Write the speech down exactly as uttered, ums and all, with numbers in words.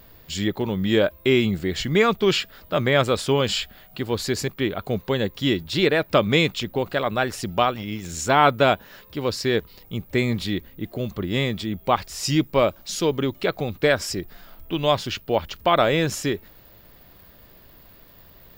de economia e investimentos, também as ações que você sempre acompanha aqui diretamente com aquela análise balizada que você entende e compreende e participa sobre o que acontece do nosso esporte paraense.